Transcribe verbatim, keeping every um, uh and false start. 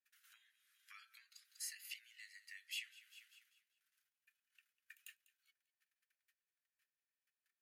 Par contre, c'est fini les interruptions.